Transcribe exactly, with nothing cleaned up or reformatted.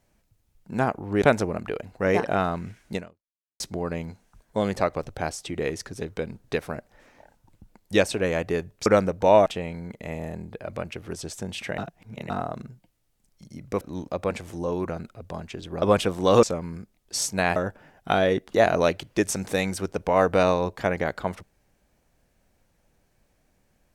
not really. Depends on what I'm doing, right? Yeah. Um, you know, this morning, well, let me talk about the past two days because they've been different. Yesterday I did put on the bar and a bunch of resistance training, and um, a bunch of load on a bunch is a bunch of load, some snatch. I yeah, like did some things with the barbell, kind of got comfortable.